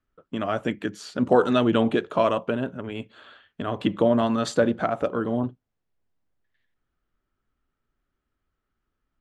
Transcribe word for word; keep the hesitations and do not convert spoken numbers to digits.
you know, I think it's important that we don't get caught up in it and we, you know, keep going on the steady path that we're going.